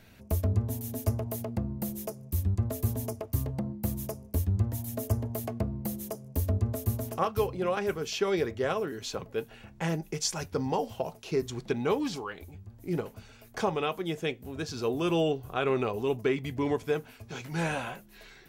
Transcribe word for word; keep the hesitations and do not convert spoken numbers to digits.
I'll go, you know, I have a showing at a gallery or something, and it's like the Mohawk kids with the nose ring, you know, coming up, and you think, well, this is a little, I don't know, a little baby boomer for them. You're like, man,